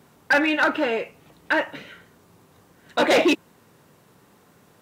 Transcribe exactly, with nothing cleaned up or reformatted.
I mean, okay. I, okay, he